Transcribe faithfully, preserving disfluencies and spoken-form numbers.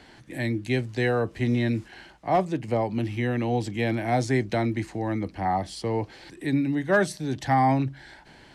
and give their opinion of the development here in Olds again, as they've done before in the past. So in regards to the town,